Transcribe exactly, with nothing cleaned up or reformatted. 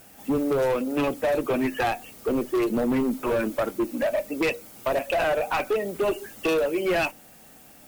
haciendo notar con esa con ese momento en particular. Así que para estar atentos, todavía